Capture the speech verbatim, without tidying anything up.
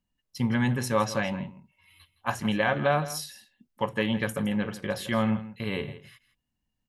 Simplemente se basa en asimilarlas por técnicas también de respiración, eh,